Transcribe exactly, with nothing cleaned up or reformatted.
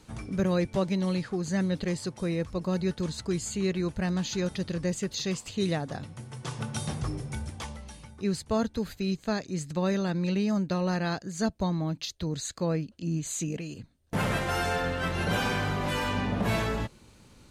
Broj poginulih u zemljotresu koji je pogodio Tursku i Siriju premašio četrdeset šest hiljada. I u sportu FIFA izdvojila milion dolara za pomoć Turskoj i Siriji.